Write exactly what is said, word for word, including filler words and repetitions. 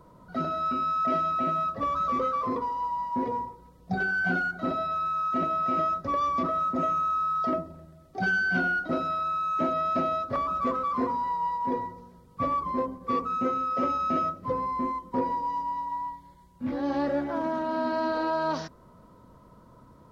Terah